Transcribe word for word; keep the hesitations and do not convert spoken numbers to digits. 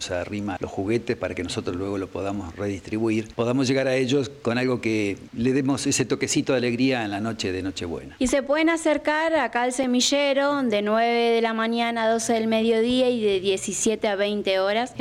se arrima los juguetes para que nosotros luego lo podamos redistribuir, podamos llegar a ellos con algo que le demos ese toquecito de alegría en la noche de Nochebuena. Y se pueden acercar acá al semillero de nueve de la mañana a doce del mediodía y de diecisiete a veinte horas.